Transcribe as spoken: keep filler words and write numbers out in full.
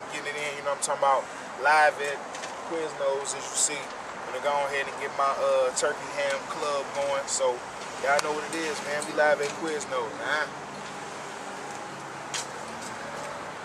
getting it in, you know what I'm talking about, live at Quiznos, as you see. I'm gonna go ahead and get my uh, turkey ham club going. So y'all know what it is, man. We live at Quiznos, man.